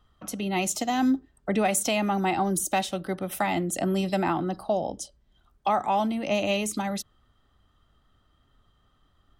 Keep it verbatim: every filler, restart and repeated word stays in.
to be nice to them, or do I stay among my own special group of friends and leave them out in the cold? Are all new A As my responsibility?